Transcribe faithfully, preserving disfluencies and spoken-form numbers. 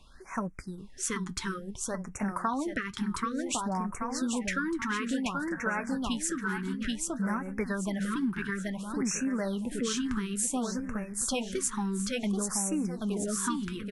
help you, said the toad, said the toad, and crawling back into his swamp, he returned dragging after a piece of linen, piece of not bigger than a finger, bigger than a finger, which she laid before she laid before the prince. Take this home, and you'll see, and you'll see,